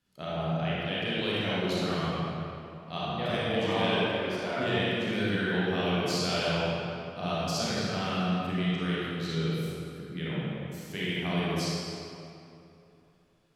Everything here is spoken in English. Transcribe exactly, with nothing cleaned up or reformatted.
Uh, I I did like how it was drawn. Um, Yep, and it was all had very yeah, style. it had a very old Hollywood style. Uh, centers on Vivian Drake, who's a f you know, fading Hollywood